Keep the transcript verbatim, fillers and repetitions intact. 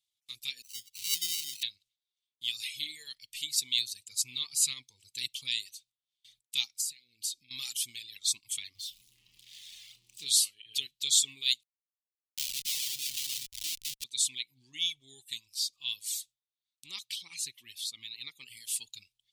and that is over and over again, you'll hear a piece of music that's not a sample that they played that sounds mad familiar to something famous. There's right, yeah. there, there's some like but there's some like reworkings of not classic riffs. I mean, you're not going to hear fucking